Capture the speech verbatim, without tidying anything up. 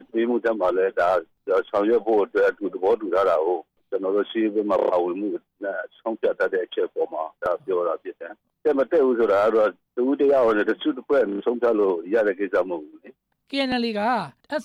ပေးမှုတက်မှာလဲဒါဆောင်ရွက်ဖို့အတွက်အတူသဘောတူထားတာကိုကျွန်တော်တို့ရှိပြီးမှပါဝင်မှုနဲ့ဆုံးဖြတ်တတ်တဲ့အချက်ပေါ်မှာဒါပြောတာဖြစ်တယ်။တက်မတက်ဘူးဆိုတာကတော့သူတရားဝင်တဲ့စုတစ်ဖွဲ့ဆုံးဖြတ်လို့ရတဲ့ကိစ္စမဟုတ်ဘူးလေ။ K N L A က